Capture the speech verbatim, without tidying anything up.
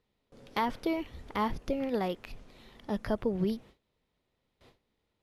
After after like a couple weeks